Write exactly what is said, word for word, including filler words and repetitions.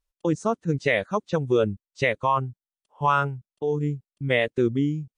Ôi xót thương trẻ khóc trong vườn, trẻ con, hoang, ôi, mẹ từ bi.